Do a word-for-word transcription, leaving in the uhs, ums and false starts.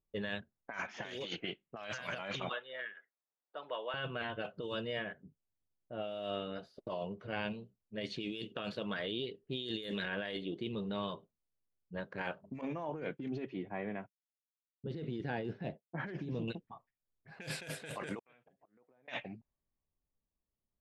เห็นนะอ่าใช่ตัวพี่พี่เล่าให้ฟังหน่อยมากับเล่าให้ฟังตัวเนี่ยต้องบอกว่ามากับตัวเนี่ยเอ่อสองครั้งในชีวิตตอนสมัยพี่เรียนมหาลัยอยู่ที่เมืองนอกนะครับเมืองนอกด้วยเหรอพี่ไม่ใช่ผีไทยด้วยนะ ไม่ใช่ผีไทยด้วยที่เมืองนอก ขนลุกเลยผมขนลุกเลยเนี่ยผม